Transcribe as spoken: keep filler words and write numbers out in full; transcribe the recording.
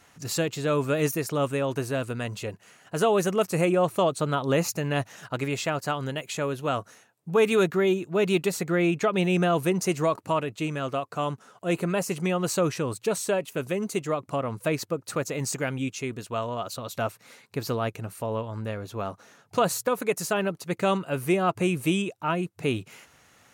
The search is over. Is This Love? They all deserve a mention. As always, I'd love to hear your thoughts on that list, and uh, I'll give you a shout out on the next show as well. Where do you agree? Where do you disagree? Drop me an email, vintage rock pod at gmail dot com, or you can message me on the socials. Just search for Vintage Rock Pod on Facebook, Twitter, Instagram, YouTube as well, all that sort of stuff. Give us a like and a follow on there as well. Plus, don't forget to sign up to become a V R P V I P.